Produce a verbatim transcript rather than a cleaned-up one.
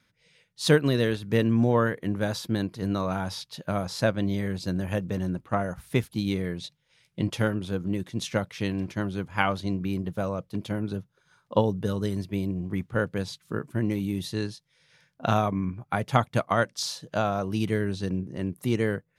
Certainly, there's been more investment in the last uh, seven years than there had been in the prior fifty years in terms of new construction, in terms of housing being developed, in terms of old buildings being repurposed for, for new uses. Um, I talked to arts uh, leaders and, and theater